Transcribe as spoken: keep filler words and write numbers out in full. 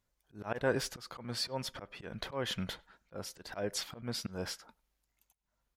Leider ist das Kommissionspapier enttäuschend, da es Details vermissen lässt.